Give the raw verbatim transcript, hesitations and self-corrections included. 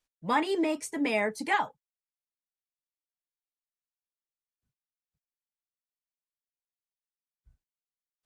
Money makes the mayor to go.